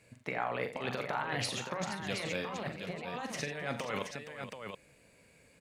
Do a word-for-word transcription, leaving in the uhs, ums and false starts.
ja oli, oli tuota äänestysprosessi. Se ei ole ihan toivottu.